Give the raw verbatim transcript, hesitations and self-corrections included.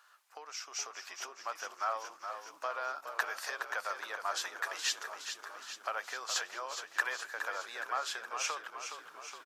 por su solicitud maternal para crecer cada día más en Cristo, para que el Señor crezca cada día más en nosotros.